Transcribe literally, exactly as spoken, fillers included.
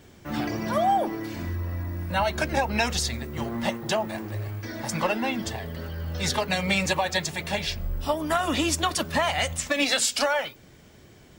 Oh! Now, I couldn't help noticing that your pet dog out there hasn't got a name tag. He's got no means of identification. Oh, no, he's not a pet. Then he's a stray.